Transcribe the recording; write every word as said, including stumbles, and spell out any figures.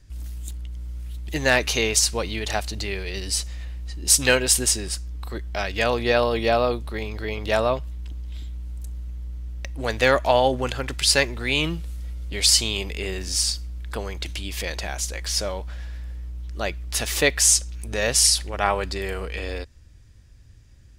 In that case, what you would have to do is, notice this is uh, yellow, yellow, yellow, green, green, yellow. When they're all one hundred percent green, your scene is going to be fantastic. So, like, to fix this, what I would do is